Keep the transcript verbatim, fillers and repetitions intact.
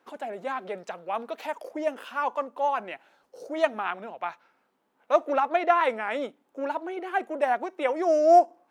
เข้าใจเลยยากเย็นจังวะมันก็แค่เคลี้ยงข้าวก้อนๆเนี่ยเคลี้ยงมามึงนึกออกปะแล้วกูรับไม่ได้ไงกูรับไม่ได้กูแดกก๋วยเตี๋ยวอยู่